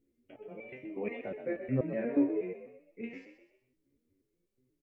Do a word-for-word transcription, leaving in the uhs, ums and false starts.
o está tratando de algo que es